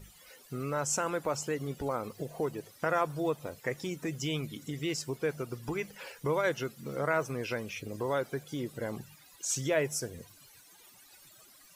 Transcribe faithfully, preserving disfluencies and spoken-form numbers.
На самый последний план уходит работа, какие-то деньги и весь вот этот быт. Бывают же разные женщины, бывают такие прям с яйцами.